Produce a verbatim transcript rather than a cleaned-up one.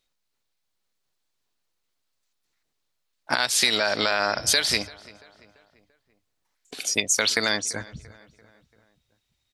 Ah, sí, la, la Cersei. Sí, Cersei Lannister.